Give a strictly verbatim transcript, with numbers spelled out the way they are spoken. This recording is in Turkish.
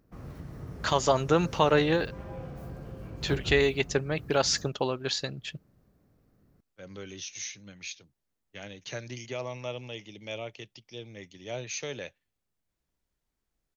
kazandığın parayı Türkiye'ye getirmek biraz sıkıntı olabilir senin için. Ben böyle hiç düşünmemiştim. Yani kendi ilgi alanlarımla ilgili, merak ettiklerimle ilgili. Yani şöyle,